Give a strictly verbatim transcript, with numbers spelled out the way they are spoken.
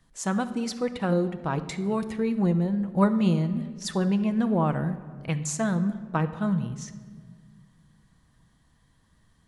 Some of these were towed by two or three women or men swimming in the water, and some by ponies.